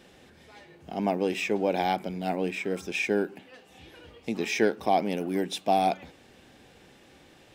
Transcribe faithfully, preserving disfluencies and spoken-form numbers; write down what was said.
I'm not really sure what happened. Not really sure if the shirt, I think the shirt caught me in a weird spot.